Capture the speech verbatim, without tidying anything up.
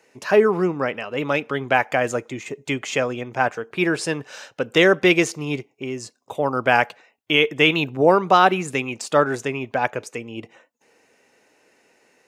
entire room right now. They might bring back guys like Duke Shelley and Patrick Peterson, but their biggest need is cornerback. It, they need warm bodies. They need starters. They need backups. They need